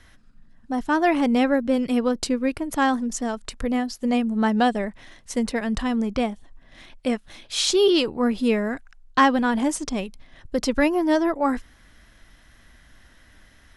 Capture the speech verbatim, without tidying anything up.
My father had never been able to reconcile himself to pronounce the name of my mother since her untimely death. If she were here, I would not hesitate, but to bring another orphan